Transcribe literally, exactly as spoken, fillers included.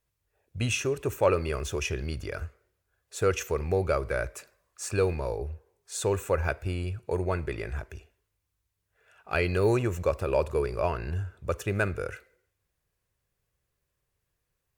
Be sure to follow me on social media. Search for Mo Gaudat, Slow Mo, Solve for Happy, or one billion Happy. I know you've got a lot going on, but remember,